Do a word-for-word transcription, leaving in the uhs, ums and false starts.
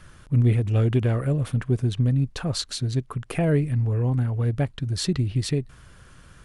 When we had loaded our elephant with as many tusks as it could carry and were on our way back to the city, he said,